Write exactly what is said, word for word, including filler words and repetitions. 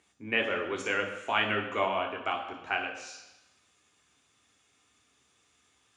Never was there a finer god about the palace.